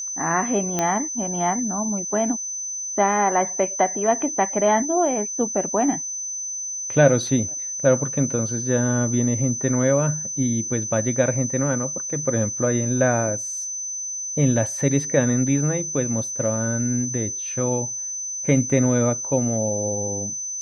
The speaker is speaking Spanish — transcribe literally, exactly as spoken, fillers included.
Ah, genial, genial, ¿no? Muy bueno. O sea, la expectativa que está creando es súper buena. Claro, sí, claro, porque entonces ya viene gente nueva y pues va a llegar gente nueva, ¿no? Porque, por ejemplo, ahí en las, en las series que dan en Disney, pues mostraban, de hecho, gente nueva como